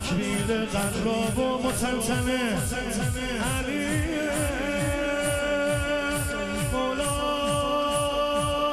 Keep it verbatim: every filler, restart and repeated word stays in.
شیر قلاب و متنتنه علیه